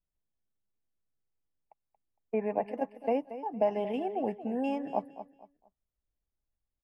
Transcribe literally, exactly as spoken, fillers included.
يبقى كده تلاتة بالغين واتنين أطفال.